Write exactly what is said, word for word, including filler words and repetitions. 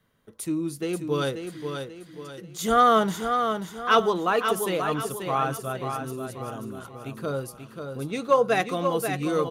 Tuesday, Tuesday, but, but John, John, John, I would like to say I'm surprised by this news, but I'm not, because because when you go back almost a year